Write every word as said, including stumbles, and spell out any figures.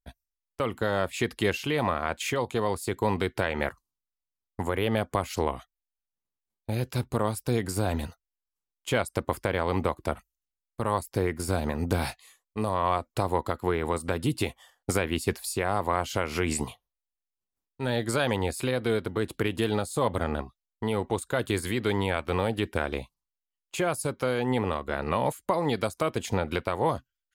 Только в щитке шлема отщелкивал секунды таймер. Время пошло. «Это просто экзамен», — часто повторял им доктор. «Просто экзамен, да, но от того, как вы его сдадите, зависит вся ваша жизнь». На экзамене следует быть предельно собранным, не упускать из виду ни одной детали. Час — это немного, но вполне достаточно для того,